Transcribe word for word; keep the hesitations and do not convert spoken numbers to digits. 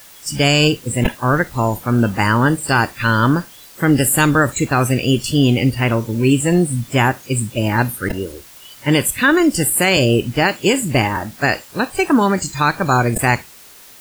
Today is an article from the balance dot com from December of two thousand eighteen entitled Reasons Debt is Bad for You. And it's common to say debt is bad, but let's take a moment to talk about exact